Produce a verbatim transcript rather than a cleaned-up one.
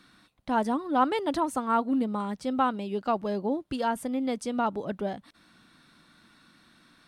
ဒါကြောင့်လာမယ့်၂၀၁၅ခုနှစ်မှာကျင်းပမယ့်ရွေးကောက်ပွဲကို ပီ အာ စနစ်နဲ့ကျင်းပဖို့အတွက်